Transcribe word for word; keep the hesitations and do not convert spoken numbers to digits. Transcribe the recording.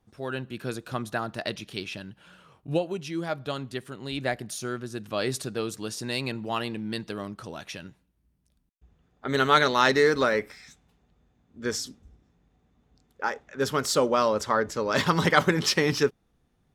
important because it comes down to education. What would you have done differently that could serve as advice to those listening and wanting to mint their own collection? I mean, I'm not gonna lie, dude. Like this, I this went so well. It's hard to like. I'm like, I wouldn't change it.